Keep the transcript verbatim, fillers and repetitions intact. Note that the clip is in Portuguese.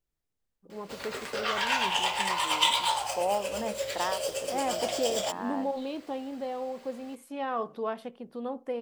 Uma pessoa especializada nisso. Entendi. Psicólogo, né? Trata. É, porque no momento ainda é uma coisa inicial. Tu acha que tu não tem